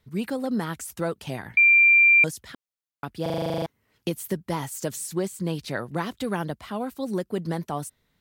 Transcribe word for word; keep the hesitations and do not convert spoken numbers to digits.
Ricola Max Throat Care. Most powerful drop yet. It's the best of Swiss nature wrapped around a powerful liquid menthol